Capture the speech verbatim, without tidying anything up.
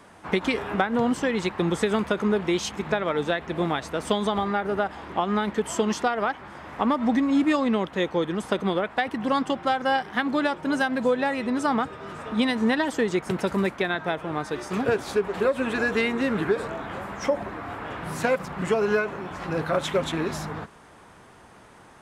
Peki ben de onu söyleyecektim. Bu sezon takımda bir değişiklikler var özellikle bu maçta. Son zamanlarda da alınan kötü sonuçlar var. Ama bugün iyi bir oyun ortaya koydunuz takım olarak. Belki duran toplarda hem gol attınız hem de goller yediniz ama yine neler söyleyeceksin takımdaki genel performans açısından? Evet, işte biraz önce de değindiğim gibi çok sert mücadelelerle karşı karşıyayız.